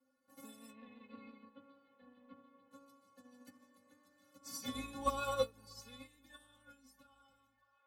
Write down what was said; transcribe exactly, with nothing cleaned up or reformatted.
See what